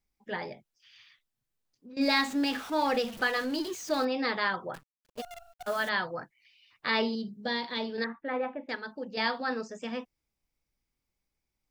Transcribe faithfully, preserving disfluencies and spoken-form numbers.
playa. Las mejores para mí son en Aragua, en Aragua. Hay, va- hay unas playas que se llama Cuyagua, no sé si has